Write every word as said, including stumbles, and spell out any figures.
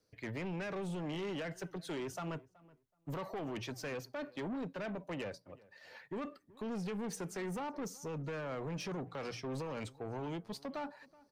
Він не розуміє, як це працює. І саме враховуючи цей аспект, йому і треба пояснювати. І от, коли з'явився цей запис, де Гончарук каже, що у Зеленського в голові пустота,